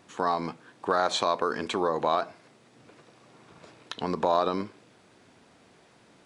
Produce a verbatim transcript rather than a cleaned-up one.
from Grasshopper into Robot. On the bottom,